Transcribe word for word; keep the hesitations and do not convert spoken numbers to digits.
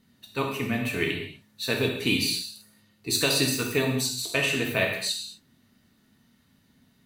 documentary, Severed Peace, discusses the film's special effects,